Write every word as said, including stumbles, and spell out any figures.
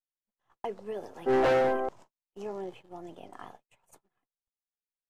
I really like you. You're one of the people on the game that I like trust.